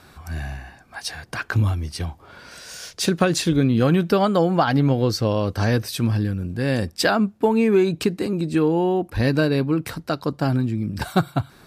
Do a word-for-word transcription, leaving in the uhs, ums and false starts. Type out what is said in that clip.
네, 맞아요. 딱 그 마음이죠. 칠팔칠구 님, 연휴 동안 너무 많이 먹어서 다이어트 좀 하려는데 짬뽕이 왜 이렇게 땡기죠? 배달 앱을 켰다 껐다 하는 중입니다.